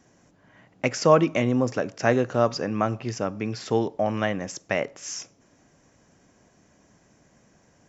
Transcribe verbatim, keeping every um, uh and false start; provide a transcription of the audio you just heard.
Exotic animals like tiger cubs and monkeys are being sold online as pets.